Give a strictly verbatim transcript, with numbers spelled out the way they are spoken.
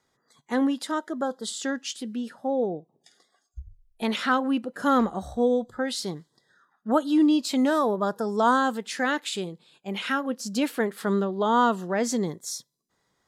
And we talk about the search to be whole and how we become a whole person. What you need to know about the law of attraction and how it's different from the law of resonance.